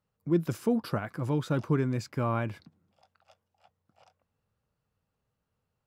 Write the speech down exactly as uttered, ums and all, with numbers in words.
with the full track, I've also put in this guide